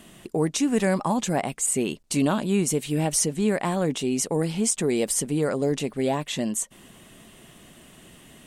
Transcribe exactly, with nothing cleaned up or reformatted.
or Juvederm Ultra X C. Do not use if you have severe allergies or a history of severe allergic reactions.